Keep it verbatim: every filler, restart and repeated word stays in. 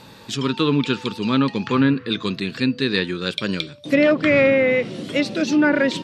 Y sobre todo mucho esfuerzo humano componen el contingente de ayuda española. Creo que esto es una respuesta